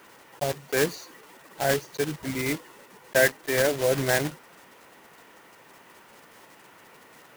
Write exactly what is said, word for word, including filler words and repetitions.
On this, I still believe that there were men